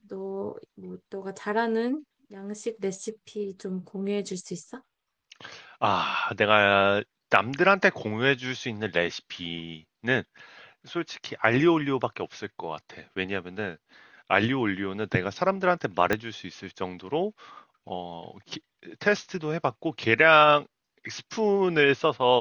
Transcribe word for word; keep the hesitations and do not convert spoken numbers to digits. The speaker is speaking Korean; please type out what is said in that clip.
너, 뭐, 너가 잘하는 양식 레시피 좀 공유해 줄 수 있어? 아, 내가 남들한테 공유해 줄 수 있는 레시피는 솔직히 알리오 올리오밖에 없을 것 같아. 왜냐하면은 알리오 올리오는 내가 사람들한테 말해줄 수 있을 정도로 어, 기- 테스트도 해봤고 계량 스푼을 써서